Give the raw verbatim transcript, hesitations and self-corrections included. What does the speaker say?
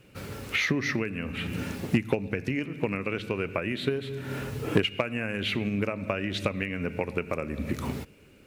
sus sueños y competir con el resto de países. España es un gran país también en deporte paralímpico.